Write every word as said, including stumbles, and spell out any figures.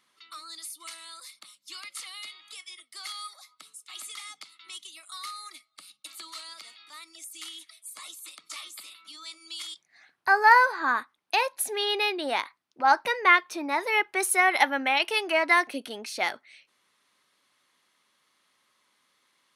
All in a swirl, your turn, give it a go. Spice it up, make it your own. It's a world of fun, you see. Slice it, dice it, you and me. Aloha, it's me, Nania. Welcome back to another episode of American Girl Doll Cooking Show.